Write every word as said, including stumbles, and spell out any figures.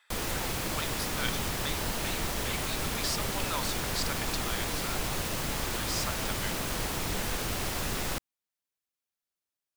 Wait, what's the third? Maybe, maybe, maybe there'll be someone else who can step into those, uh, those Sancta Moon.